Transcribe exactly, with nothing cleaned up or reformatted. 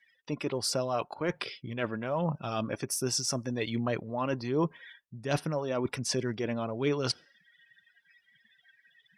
think it'll sell out quick. You never know. Um, if it's this is something that you might want to do, definitely I would consider getting on a wait list.